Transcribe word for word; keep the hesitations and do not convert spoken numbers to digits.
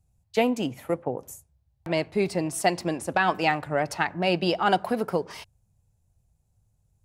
Jane Deeth reports. Vladimir Putin's sentiments about the Ankara attack may be unequivocal.